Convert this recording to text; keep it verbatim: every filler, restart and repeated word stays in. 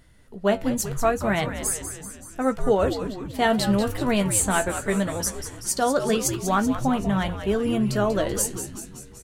Weapons programs. A report found North Korean cyber criminals stole at least one point nine billion dollars